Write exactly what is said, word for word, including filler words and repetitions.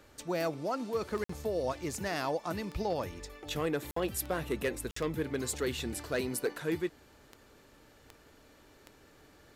where one worker in four is now unemployed. China fights back against the Trump administration's claims that COVID